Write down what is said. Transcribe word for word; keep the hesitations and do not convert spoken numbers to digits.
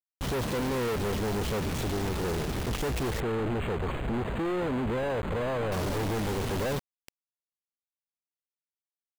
Все остальное должно мешать отселению крови. Что таких мешать? Никто не дал права другому государству